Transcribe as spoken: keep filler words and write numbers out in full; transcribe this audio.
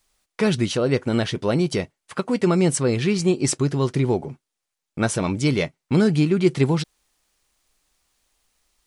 Каждый человек на нашей планете в какой-то момент своей жизни испытывал тревогу. На самом деле, многие люди тревожат